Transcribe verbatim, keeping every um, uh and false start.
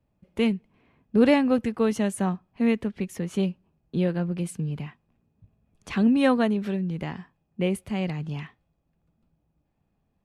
어쨌든 노래 한 곡 듣고 오셔서 해외 토픽 소식 이어가 보겠습니다. 장미여관이 부릅니다. 내 스타일 아니야.